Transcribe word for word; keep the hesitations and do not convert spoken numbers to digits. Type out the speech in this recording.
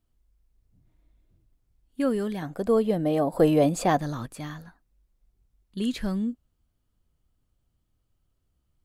又有两个多月没有回原下的老家了，离城